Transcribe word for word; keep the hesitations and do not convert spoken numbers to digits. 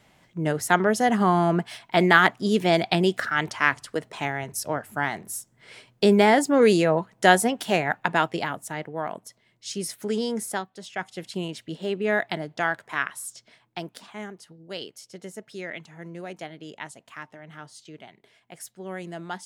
no summers at home, and not even any contact with parents or friends. Inez Murillo doesn't care about the outside world. She's fleeing self-destructive teenage behavior and a dark past, and can't wait to disappear into her new identity as a Catherine House student, exploring the must